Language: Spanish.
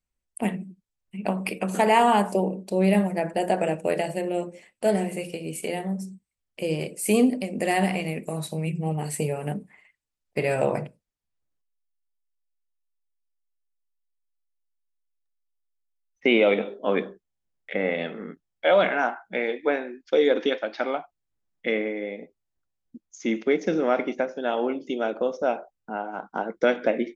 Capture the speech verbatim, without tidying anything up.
Bueno, aunque, ojalá tu- tuviéramos la plata para poder hacerlo todas las veces que quisiéramos, eh, sin entrar en el consumismo masivo, ¿no? Pero bueno, Sí, obvio, obvio. Eh, pero bueno, nada, eh, bueno, fue divertida esta charla. Eh, si pudiese sumar quizás una última cosa a, a toda esta lista